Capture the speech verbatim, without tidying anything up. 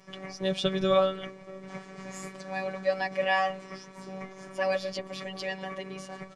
Jest nieprzewidywalny. To jest moja ulubiona gra. Całe życie poświęciłem na tenisa.